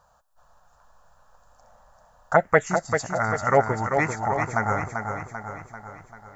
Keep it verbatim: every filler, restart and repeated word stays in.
Как почистить роковую печку от нагара?